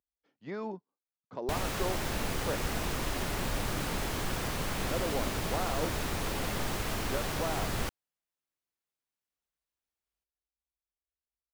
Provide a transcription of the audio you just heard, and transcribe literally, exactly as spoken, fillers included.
You colossal prick. Another one. Cloud. Just cloud.